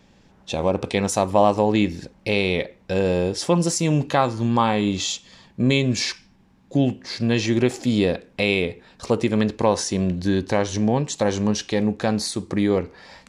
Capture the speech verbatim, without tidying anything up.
Já agora, para quem não sabe, Valladolid é, uh, se formos assim um bocado mais, menos cultos na geografia, é relativamente próximo de Trás-os-Montes, Trás-os-Montes que é no canto superior